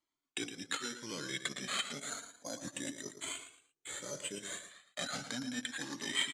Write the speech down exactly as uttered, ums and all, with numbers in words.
particularly to discuss what the such as academic foundation.